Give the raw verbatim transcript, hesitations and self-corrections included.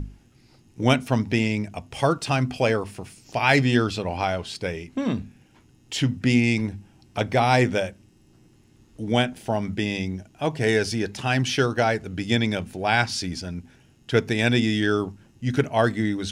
went from being a part-time player for five years at Ohio State hmm. to being a guy that went from being, okay, is he a timeshare guy at the beginning of last season to at the end of the year, you could argue he was